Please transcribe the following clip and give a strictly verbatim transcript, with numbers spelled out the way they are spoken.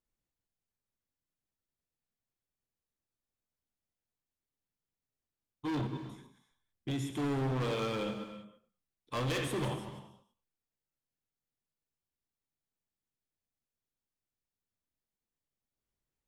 Gut. Bist du äh, dann lebst du noch?